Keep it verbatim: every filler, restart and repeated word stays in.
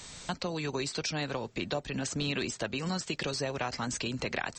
NATO u jugoistočnoj Evropi, doprinos miru i stabilnosti kroz euroatlantske integracije.